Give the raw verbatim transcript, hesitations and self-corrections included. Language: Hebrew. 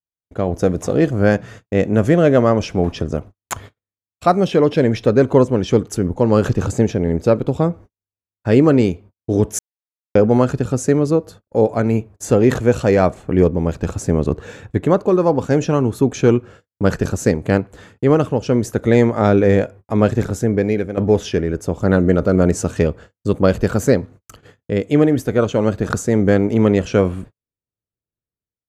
בעיקר רוצה וצריך, ונבין רגע מה המשמעות של זה. אחת מהשאלות שאני משתדל כל הזמן לשאול את עצמי בכל מערכת יחסים שאני נמצא בתוכה, האם אני רוצה להיות במערכת יחסים הזאת, או אני צריך וחייב להיות במערכת יחסים הזאת. וכמעט כל דבר בחיים שלנו הוא סוג של מערכת יחסים, כן? אם אנחנו עכשיו מסתכלים על uh, המערכת יחסים ביני לבין הבוס שלי, לצורך העניין בינתן ואני שכיר, זאת מערכת יחסים. Uh, אם אני מסתכל עכשיו על מערכת יחסים בין, אם אני עכשיו